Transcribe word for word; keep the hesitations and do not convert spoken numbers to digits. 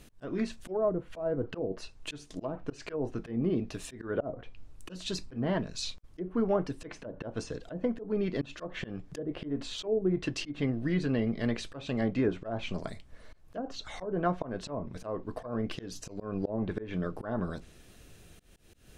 At least four out of five adults just lack the skills that they need to figure it out. That's just bananas. If we want to fix that deficit, I think that we need instruction dedicated solely to teaching reasoning and expressing ideas rationally. That's hard enough on its own without requiring kids to learn long division or grammar.